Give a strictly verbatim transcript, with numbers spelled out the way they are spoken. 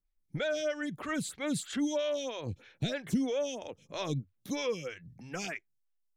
Merry Christmas to all, and to all a good night.